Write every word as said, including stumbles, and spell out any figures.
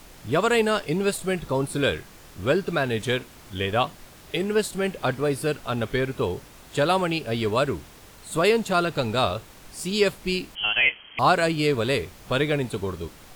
ఎవరైనా investment councillor, wealth manager లేదా investment advisor అన్న పేరుతో చలామణి అయ్యేవారు స్వయంచాలకంగా సిఎఫ్పి, ఆర్ఐఏ వలె పరిగణించకూడదు.